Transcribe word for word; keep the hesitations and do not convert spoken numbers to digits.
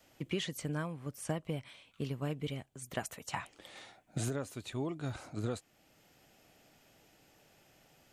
И пишите нам в WhatsApp или Viber. Здравствуйте. Здравствуйте, Ольга. Здравствуйте.